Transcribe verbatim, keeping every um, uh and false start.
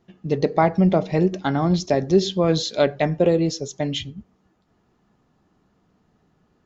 The Department of Health announced that this was a temporary suspension.